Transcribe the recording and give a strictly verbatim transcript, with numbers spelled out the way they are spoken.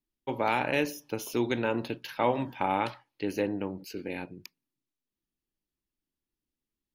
So war es das sogenannte Traumpaar der Sendung zu werden.